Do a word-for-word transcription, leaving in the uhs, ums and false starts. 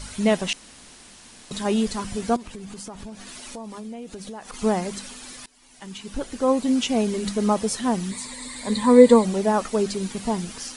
Never should I eat apple dumpling for supper, while my neighbours lack bread." And she put the golden chain into the mother's hands, and hurried on without waiting for thanks.